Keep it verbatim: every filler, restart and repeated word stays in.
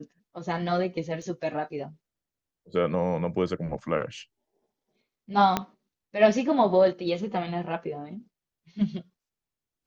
O sea, no de que ser súper rápido. O sea, no, no puede ser como Flash. No, pero sí como Bolt y ese también es rápido, ¿eh?